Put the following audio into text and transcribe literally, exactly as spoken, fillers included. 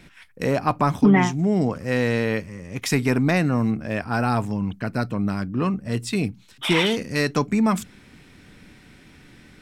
ε, απαγχωνισμού ναι. ε, εξεγερμένων ε, Αράβων κατά των Άγγλων, έτσι, και ε, το ποίημα αυτό